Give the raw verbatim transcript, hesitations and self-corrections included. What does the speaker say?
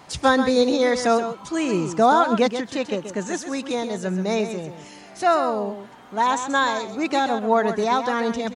It's fun being here, so please go out and get your tickets because this weekend is amazing. So last night we got awarded, the Al Downing Tampa